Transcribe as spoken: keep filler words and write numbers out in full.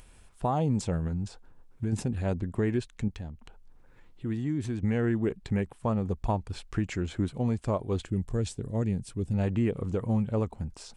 fine sermons, Vincent had the greatest contempt. He would use his merry wit to make fun of the pompous preachers whose only thought was to impress their audience with an idea of their own eloquence.